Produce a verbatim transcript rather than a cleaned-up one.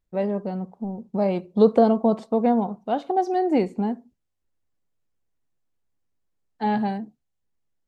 Vai jogando com. Vai lutando com outros Pokémon. Eu acho que é mais ou menos isso, né? Aham.